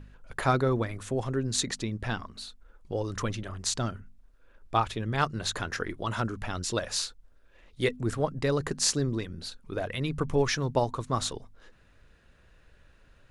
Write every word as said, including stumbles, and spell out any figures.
a cargo weighing four hundred sixteen pounds, more than twenty-nine stone, but in a mountainous country one hundred pounds less. Yet with what delicate slim limbs, without any proportional bulk of muscle,